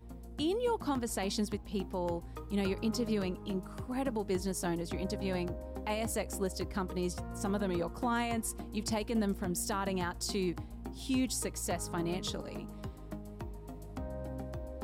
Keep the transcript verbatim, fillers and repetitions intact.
In your conversations with people, you know, you're interviewing incredible business owners, you're interviewing A S X-listed companies, some of them are your clients, you've taken them from starting out to huge success financially.